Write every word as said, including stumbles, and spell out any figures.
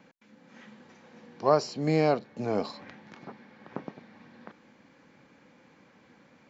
посмертных